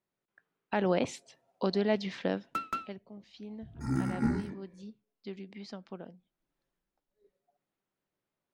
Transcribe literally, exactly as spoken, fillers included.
À l'ouest, au-delà du fleuve, elle confine à la voïvodie de Lubusz en Pologne.